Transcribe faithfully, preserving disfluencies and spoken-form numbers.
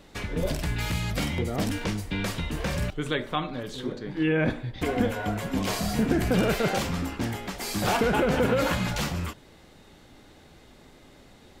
Genau. It was like thumbnail shooting. Yeah.